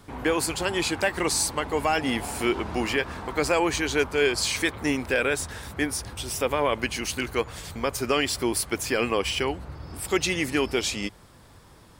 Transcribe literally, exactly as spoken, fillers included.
Białostocczanie się tak rozsmakowali w buzie, okazało się, że to jest świetny interes, więc przestawała być już tylko macedońską specjalnością. Wchodzili w nią też i